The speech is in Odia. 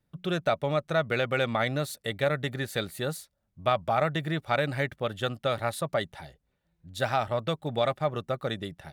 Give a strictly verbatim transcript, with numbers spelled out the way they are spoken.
ଋତୁରେ ତାପମାତ୍ରା ବେଳେବେଳେ ମାଇନସ୍ ଏଗାର ଡିଗ୍ରୀ ସେଲ୍‌ସିୟସ୍ ବା ବାର ଡିଗ୍ରୀ ଫାରେନ୍‌ହାଇଟ୍ ପର୍ଯ୍ୟନ୍ତ ହ୍ରାସ ପାଇଥାଏ, ଯାହା ହ୍ରଦକୁ ବରଫାବୃତ କରିଦେଇଥାଏ ।